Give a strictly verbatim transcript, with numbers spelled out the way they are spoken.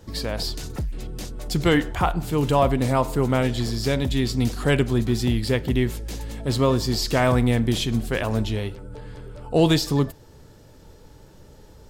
success. To boot, Pat and Phil dive into how Phil manages his energy as an incredibly busy executive, as well as his scaling ambition for L N G. All this to look